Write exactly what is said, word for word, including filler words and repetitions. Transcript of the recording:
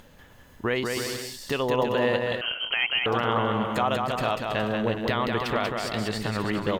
Race, Race did a little did bit around, got up the cup, and then went down to trucks and just kind of rebuilt.